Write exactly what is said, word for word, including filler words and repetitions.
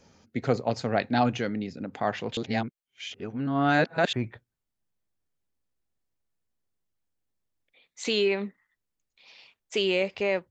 because also right now Germany is in a partial shutdown. Sí, sí, es que